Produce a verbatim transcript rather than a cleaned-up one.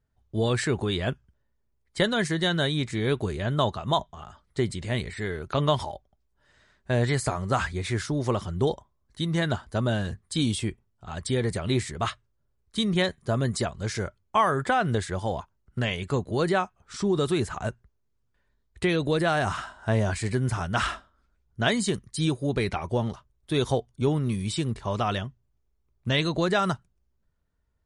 我是鬼岩。前段时间呢，一直鬼岩闹感冒啊，这几天也是刚刚好，呃，这嗓子啊也是舒服了很多。今天呢，咱们继续啊，接着讲历史吧。今天咱们讲的是二战的时候啊，哪个国家输得最惨？这个国家呀，哎呀，是真惨呐！男性几乎被打光了，最后由女性挑大梁。哪个国家呢？